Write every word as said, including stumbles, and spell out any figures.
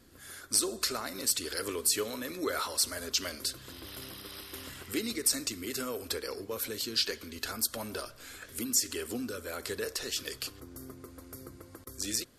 So klein ist die Revolution im Warehouse-Management. Wenige Zentimeter unter der Oberfläche stecken die Transponder, winzige Wunderwerke der Technik. Sie